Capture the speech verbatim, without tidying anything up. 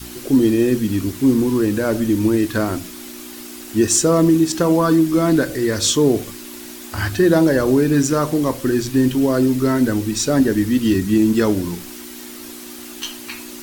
kkumi n'ebiri lukumi mu lwenda abiri mu etaano ye Ssaabaminisita wa Uganda eyasooka ate era nga yaweerezaako nga Pulezidenti wa Uganda mu bisanja bibiri eby'enjawulo.